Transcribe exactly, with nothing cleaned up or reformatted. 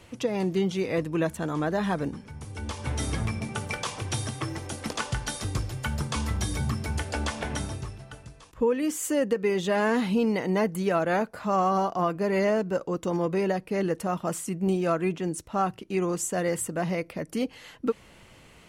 Jane Dingy ed bulletinamada hebben. پلیس دبیجه هین ندیاره که آگره به اتومبیل که لطاق سیدنی یا ریجنز پارک ایرو سر سبه کتی